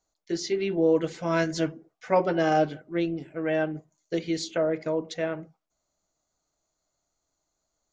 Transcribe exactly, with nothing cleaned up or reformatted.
The city wall defines a promenade ring around the historic Old Town.